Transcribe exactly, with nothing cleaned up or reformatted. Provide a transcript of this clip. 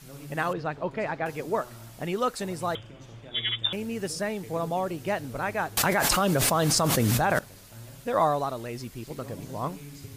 And now he's like, okay, I got to get work. And he looks and he's like, pay me the same for what I'm already getting, but I got, I got time to find something better. There are a lot of lazy people, don't get me wrong.